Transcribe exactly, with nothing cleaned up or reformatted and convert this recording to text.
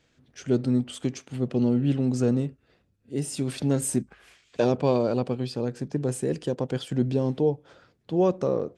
Tu lui as donné tout ce que tu pouvais pendant huit longues années. Et si au final, c'est... elle n'a pas, elle a pas réussi à l'accepter, bah, c'est elle qui n'a pas perçu le bien en toi. Toi, t'as,